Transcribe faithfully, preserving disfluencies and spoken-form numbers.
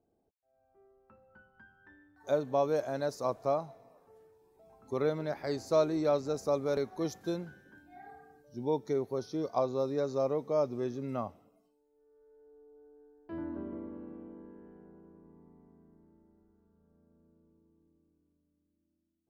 Ez bavê Enes Ata, kurê min ê Heysalî yazdeh sal berê kuştin, ji bo kêfxweşî û azadiya zaroka dibêjim na.